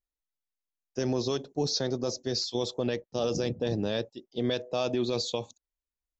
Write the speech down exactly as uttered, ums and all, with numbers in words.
Temos oito por cento das pessoas conectadas à Internet e metade usa software.